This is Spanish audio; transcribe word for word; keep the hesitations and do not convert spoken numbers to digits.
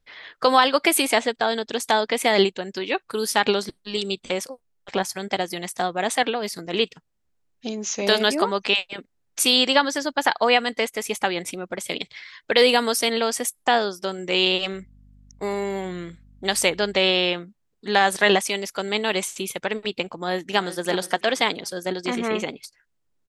Como algo que sí se ha aceptado en otro estado que sea delito en tuyo, cruzar los límites o las fronteras de un estado para hacerlo es un delito. ¿En Entonces no es serio? como que, si digamos eso pasa, obviamente este sí está bien, sí me parece bien, pero digamos en los estados donde, mm, no sé, donde las relaciones con menores sí se permiten, como des- digamos desde los catorce años o desde los dieciséis Ujú. años.